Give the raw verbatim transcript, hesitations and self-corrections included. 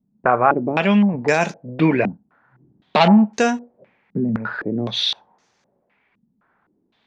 Ta barbarum gardula, panta plenogenosa.